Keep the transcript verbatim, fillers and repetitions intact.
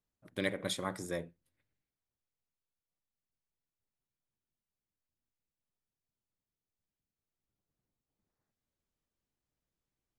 الدنيا كانت ماشيه معاك ازاي؟